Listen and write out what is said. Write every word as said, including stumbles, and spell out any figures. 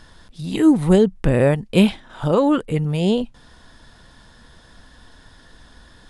You will burn a hole in me.